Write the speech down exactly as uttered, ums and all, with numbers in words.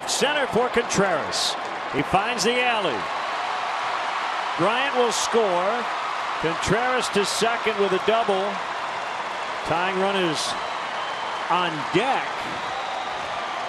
Center for Contreras. He finds the alley. Bryant will score. Contreras to second with a double. Tying run is on deck.